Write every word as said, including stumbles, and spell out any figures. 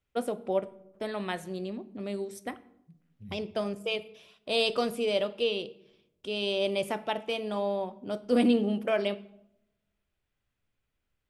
lo soporto en lo más mínimo, no me gusta. Entonces, eh, considero que, que en esa parte no, no tuve ningún problema.